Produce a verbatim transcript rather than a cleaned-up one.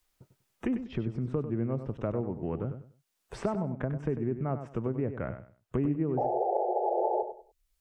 тысяча восемьсот девяносто второго года, в самом конце девятнадцатого века, появилась